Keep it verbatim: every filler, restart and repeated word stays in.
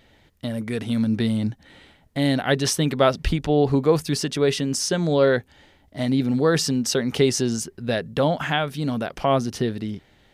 and a good human being. And I just think about people who go through situations similar and even worse in certain cases that don't have, you know, that positivity.